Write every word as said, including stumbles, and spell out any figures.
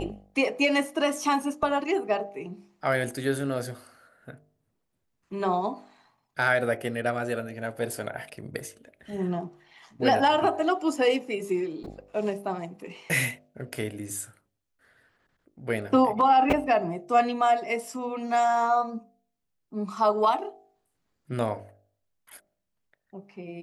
Ti- Tienes tres chances para arriesgarte. A ver, el tuyo es un oso. No, Ah, ¿verdad? ¿Quién era más grande que una persona? Ah, qué imbécil. uno. La, Bueno, la verdad te lo puse difícil, honestamente. ok, listo. Bueno, Tú, voy a eh, arriesgarme. ¿Tu animal es una, un jaguar? no. Ok.